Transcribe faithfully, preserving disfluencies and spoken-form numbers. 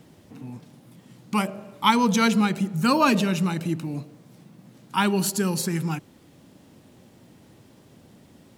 But I will judge my people. Though I judge my people, I will still save my people.